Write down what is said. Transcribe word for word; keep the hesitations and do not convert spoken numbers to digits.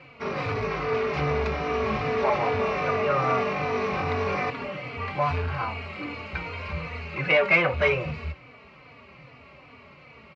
Wow. Tiếp theo cái đầu tiên